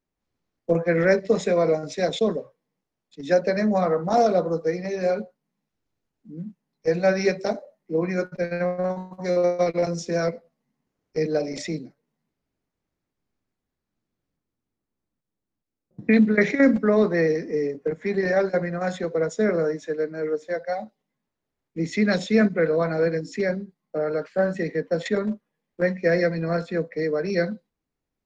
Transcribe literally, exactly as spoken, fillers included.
porque el resto se balancea solo. Si ya tenemos armada la proteína ideal en la dieta, lo único que tenemos que balancear es la lisina. Un simple ejemplo de eh, perfil ideal de aminoácido para cerda, dice el N R C acá. Lisina siempre lo van a ver en cien para lactancia y gestación. Ven que hay aminoácidos que varían.